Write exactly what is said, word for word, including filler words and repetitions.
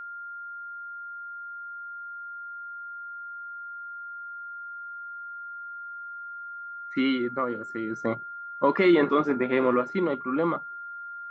Sí, no, ya sé, ya sé. Ok, entonces dejémoslo así, no hay problema.